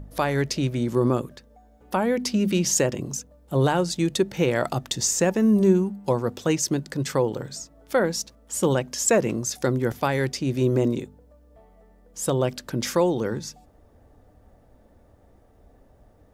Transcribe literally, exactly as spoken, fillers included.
Fire T V Remote. Fire T V Settings allows you to pair up to seven new or replacement controllers. First, select Settings from your Fire T V menu. Select Controllers,